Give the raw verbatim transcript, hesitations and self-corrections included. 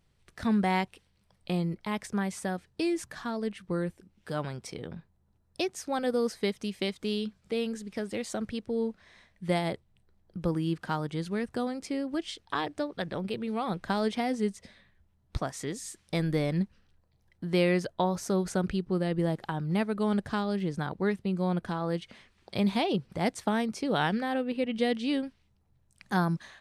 come back and ask myself, is college worth going to? It's one of those fifty-fifty things because there's some people that believe college is worth going to, which I don't, don't get me wrong. College has its pluses. And then there's also some people that be like, I'm never going to college. It's not worth me going to college. And hey, that's fine too. I'm not over here to judge you. Um,